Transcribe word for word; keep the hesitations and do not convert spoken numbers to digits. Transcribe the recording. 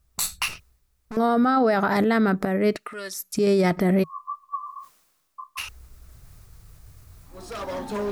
Ng'o ma oweko alama pa Red Cross tye yata rec?